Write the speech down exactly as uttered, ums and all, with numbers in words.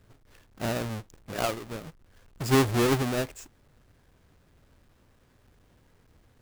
Um, ja, we hebben zoveel gemerkt.